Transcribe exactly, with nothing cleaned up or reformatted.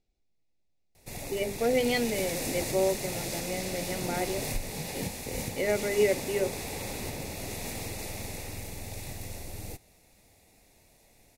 Y después venían de, de Pokémon también, venían varios. Este, era re divertido.